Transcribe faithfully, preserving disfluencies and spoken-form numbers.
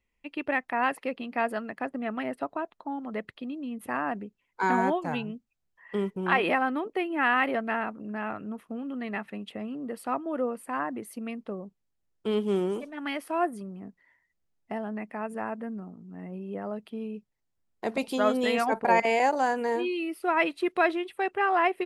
Aqui pra casa, que aqui em casa, na casa da minha mãe, é só quatro cômodos, é pequenininho, sabe? É um Ah, tá. ovinho. Aí Uhum. ela não tem área na, na, no fundo nem na frente ainda, só murou, sabe? Cimentou. E Uhum. minha mãe é sozinha. Ela não é casada, não. Aí ela que É comprar os trem pequenininho aos só pra poucos. ela, né? Isso, aí tipo, a gente foi pra lá e